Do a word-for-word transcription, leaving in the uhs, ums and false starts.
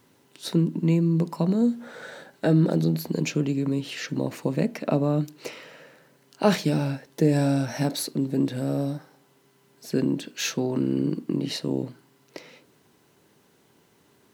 zu nehmen bekomme. Ähm, ansonsten entschuldige mich schon mal vorweg, aber ach ja, der Herbst und Winter sind schon nicht so